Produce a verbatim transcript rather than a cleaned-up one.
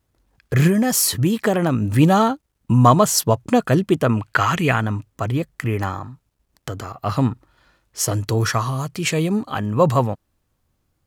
ऋणस्वीकरणं विना मम स्वप्नकल्पितं कार्यानम् पर्यक्रीणाम् तदा अहं सन्तोषातिशयम् अन्वभवम्।